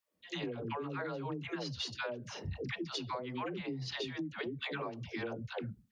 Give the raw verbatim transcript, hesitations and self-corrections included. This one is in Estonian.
Hiline polnud väga suurt imestust väärt, et kütusepaagi korgi sai süüta mitme kilovati keerata.